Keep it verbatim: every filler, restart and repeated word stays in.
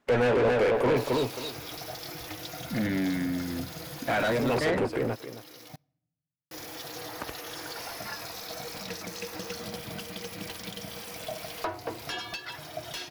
Penélope Cruz. Mm, ahora no sé qué opinas.